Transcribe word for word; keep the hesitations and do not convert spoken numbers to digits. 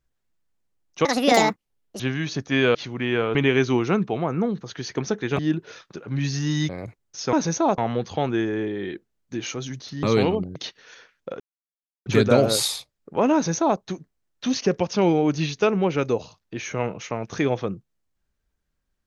Tu vois, J'ai vu. Euh... j'ai vu, c'était euh, qui voulait euh, mettre les réseaux aux jeunes. Pour moi, non, parce que c'est comme ça que les gens filent de la musique. Ouais. C'est ah, c'est ça, en montrant des des choses utiles. Ah, oui, non, mais... euh, tu vois, danse. La... Voilà, c'est ça. Tout tout ce qui appartient au, au digital, moi, j'adore. Et je suis un je suis un très grand fan.